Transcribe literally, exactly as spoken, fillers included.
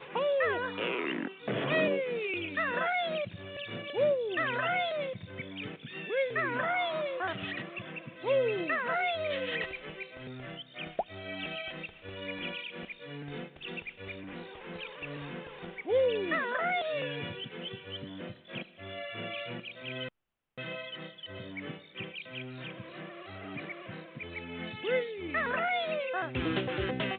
Whee!